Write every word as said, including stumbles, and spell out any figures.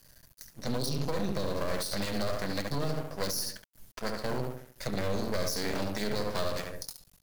The most important boulevards are named after Nikola, Glisk, Brickell, Camille, Wesley and Theodore Halliday.